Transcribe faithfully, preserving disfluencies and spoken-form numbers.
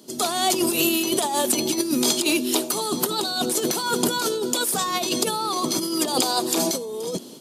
バイウィーダーズ勇気ココナッツココンと最強グラマ